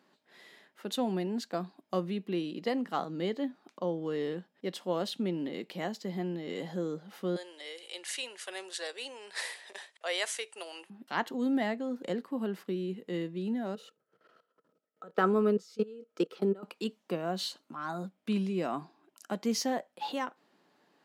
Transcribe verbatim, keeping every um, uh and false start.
for to mennesker, og vi blev i den grad med det, og øh, jeg tror også, min øh, kæreste, han øh, havde fået en, øh, en fin fornemmelse af vinen, og jeg fik nogle ret udmærkede, alkoholfrie øh, vine også. Og der må man sige, det kan nok ikke gøres meget billigere. Og det er så her,